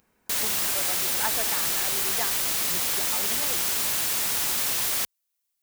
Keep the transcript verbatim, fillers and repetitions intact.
คุณเคยมาดูราชการอะไรหรือยังหยุดยาวด้วย